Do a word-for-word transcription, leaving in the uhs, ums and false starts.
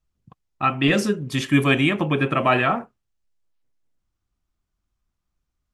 A mesa de escrivaninha para poder trabalhar.